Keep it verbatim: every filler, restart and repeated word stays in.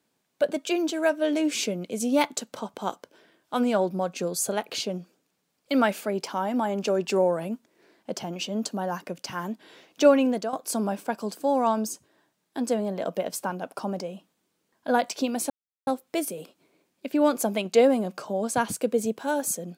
but the Ginger Revolution is yet to pop up on the old modules selection. In my free time I enjoy drawing, attention to my lack of tan, joining the dots on my freckled forearms, and doing a little bit of stand-up comedy. I like to keep myself busy. If you want something doing, of course, ask a busy person.